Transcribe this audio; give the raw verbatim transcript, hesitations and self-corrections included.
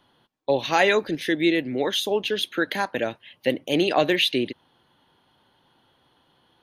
Ohio contributed more soldiers per capita than any other state.